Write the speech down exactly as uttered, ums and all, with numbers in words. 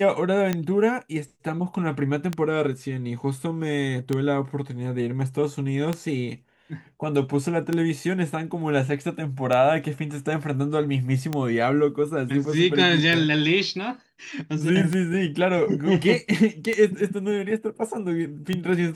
Ya, Hora de Aventura y estamos con la primera temporada recién y justo me tuve la oportunidad de irme a Estados Unidos y cuando puse la televisión están como en la sexta temporada que Finn se está enfrentando al mismísimo diablo, cosas así, fue Sí, súper con ya épico. la leash, ¿no? O Sí, sea, sí, sí, claro, como, ¿qué? ¿Qué? Es- Esto no debería estar pasando, que Finn recién